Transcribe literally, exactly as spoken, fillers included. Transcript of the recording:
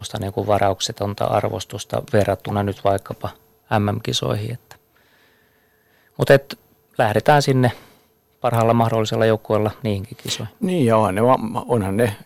niin kuin varauksetonta arvostusta verrattuna nyt vaikkapa M M-kisoihin. Että. Mutta et, lähdetään sinne parhaalla mahdollisella joukkueella niihinkin kisoihin. Niin ja onhan ne, onhan ne